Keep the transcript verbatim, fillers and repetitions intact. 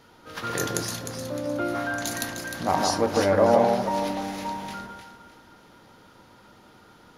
It is not slippery at all.